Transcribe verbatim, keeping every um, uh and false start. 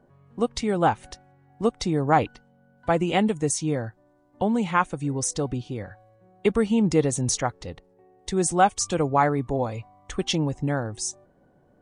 Look to your left. Look to your right. By the end of this year, only half of you will still be here." Ibrahim did as instructed. To his left stood a wiry boy, twitching with nerves.